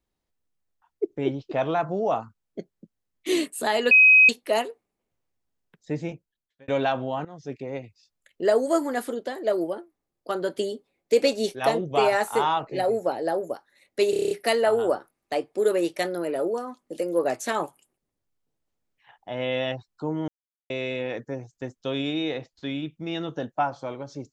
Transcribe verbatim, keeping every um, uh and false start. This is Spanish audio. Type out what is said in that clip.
Pellizcar la púa. ¿Sabes lo que es pellizcar? Sí, sí, pero la púa no sé qué es. La uva es una fruta, la uva. Cuando a ti te La pellizcan, te uva. hacen Ah, ok, la ok. uva, la uva. Pellizcar la Ajá. uva. ¿Estáis puro pellizcándome la uva? Te tengo cachado. Eh, es como eh, te, te estoy, estoy midiéndote el paso, algo así.